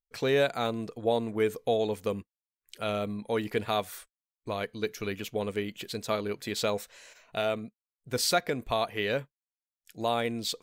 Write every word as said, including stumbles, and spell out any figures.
clear and one with all of them. Um, or you can have, like, literally just one of each. It's entirely up to yourself. Um, the second part here, lines